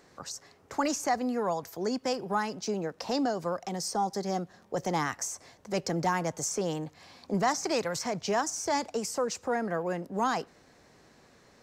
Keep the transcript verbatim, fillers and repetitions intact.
twenty-seven-year-old Felipe Wright Junior came over and assaulted him with an axe. The victim died at the scene. Investigators had just set a search perimeter when Wright